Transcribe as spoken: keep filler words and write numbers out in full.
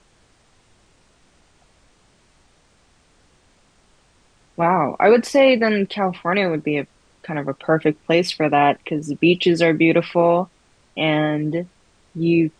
Wow. I would say then California would be a kind of a perfect place for that because the beaches are beautiful and you